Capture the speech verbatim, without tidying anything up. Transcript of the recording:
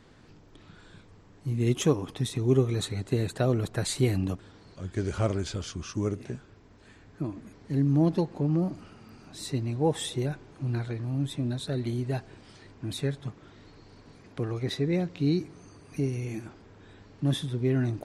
Y de hecho, estoy seguro que la Secretaría de Estado lo está haciendo. Hay que dejarles a su suerte. No, el modo como se negocia una renuncia, una salida, ¿no es cierto? Por lo que se ve aquí, eh, no se tuvieron en